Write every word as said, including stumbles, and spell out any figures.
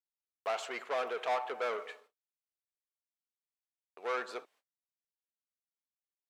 Last week, Rhonda talked about the words that